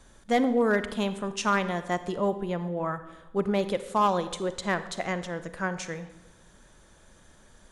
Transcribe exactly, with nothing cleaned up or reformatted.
Then word came from China that the Opium War would make it folly to attempt to enter the country.